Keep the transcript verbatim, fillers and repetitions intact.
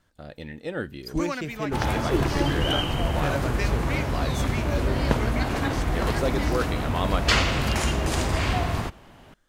uh, in an interview. We want to be like Jesus. But then realize we, it looks like it's working. I'm on my phone.